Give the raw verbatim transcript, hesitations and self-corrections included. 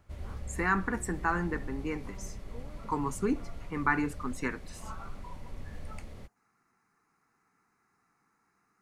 Se han presentado independientes, como suite en varios conciertos.